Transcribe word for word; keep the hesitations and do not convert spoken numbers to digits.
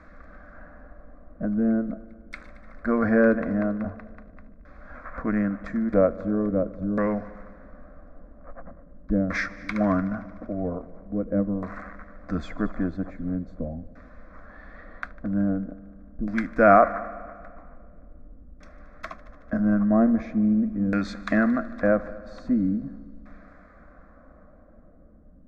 and then go ahead and put in two dot zero dot zero dash one or whatever the script is that you install, and then delete that, and then my machine is M F C